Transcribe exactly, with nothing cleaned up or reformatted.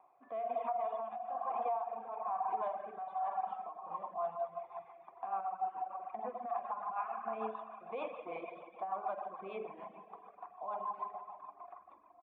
Denn ich habe ja schon öfters hier im Podcast über das Thema Stress gesprochen und ähm, es ist mir einfach wahnsinnig wichtig, darüber zu reden. Und